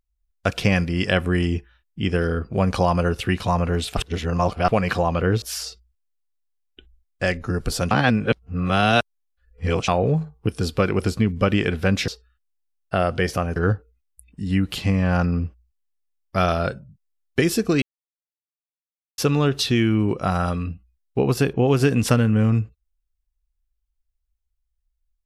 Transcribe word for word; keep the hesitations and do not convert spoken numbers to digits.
a candy every either one kilometer, three kilometers, five kilometers, or twenty kilometers. It's egg group essentially. And uh, he'll show with this buddy, with this new buddy adventure uh, based on it, you can uh, basically similar to um, what was it? What was it in Sun and Moon?